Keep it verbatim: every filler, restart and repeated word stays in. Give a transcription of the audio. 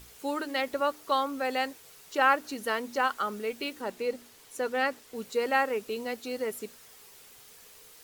food network com वेल्यान चार चीजांच्या आमलेटी खातीर सगळ्यांत ऊंचेल्या रेटींगाची रेसिपी